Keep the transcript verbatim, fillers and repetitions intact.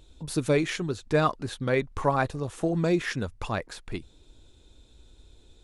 Observation was doubtless made prior to the formation of Pikes Peak.